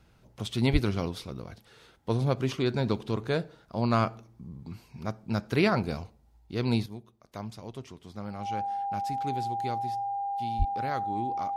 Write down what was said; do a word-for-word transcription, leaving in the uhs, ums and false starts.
Proste nevydržali usledovať. Potom sme prišli jednej doktorke a ona na, na triangel, jemný zvuk, a tam sa otočil. To znamená, že na citlivé zvuky autisti reagujú a